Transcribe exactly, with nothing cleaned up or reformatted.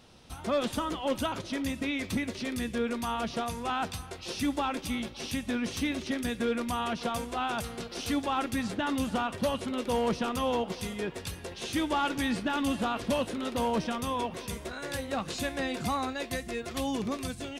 Hövsan ocaq kimidir, pir kimidir maşallah. Kişi var ki kişidir, şir kimidir maşallah. Kişi var bizdən uzaq, tosunu doğuşana oxşayır. Kişi var bizdən uzaq, tosunu doğuşana oxşayır. Yaxşı meyxana gedir, ruhumuzun